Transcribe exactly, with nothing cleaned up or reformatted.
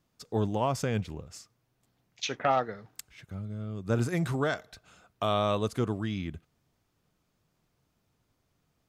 or Los Angeles? Chicago. Chicago. That is incorrect. Uh, let's go to Reed.